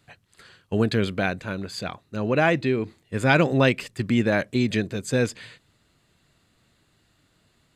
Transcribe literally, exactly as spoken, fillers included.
a winter is a bad time to sell. Now, what I do is I don't like to be that agent that says,